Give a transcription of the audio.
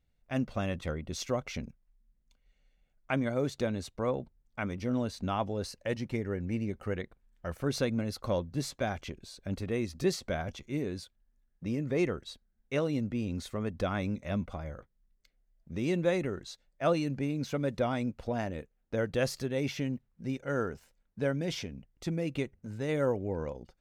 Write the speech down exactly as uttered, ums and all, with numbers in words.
and planetary destruction. I'm your host, Dennis Broe. I'm a journalist, novelist, educator, and media critic. Our first segment is called Dispatches, and today's dispatch is The Invaders, Alien Beings from a Dying Empire. The Invaders, alien beings from a dying planet. Their destination, the Earth. Their mission, to make it their world.